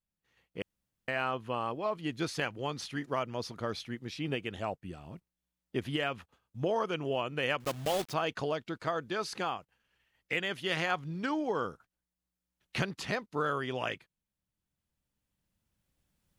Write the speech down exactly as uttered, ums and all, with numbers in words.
Have uh, well, if you just have one Street Rod Muscle Car Street Machine, they can help you out. If you have more than one, they have the multi-collector car discount. And if you have newer, contemporary, like